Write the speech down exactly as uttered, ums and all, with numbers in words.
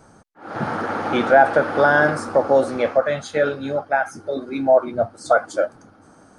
He drafted plans proposing a potential neoclassical remodeling of the structure.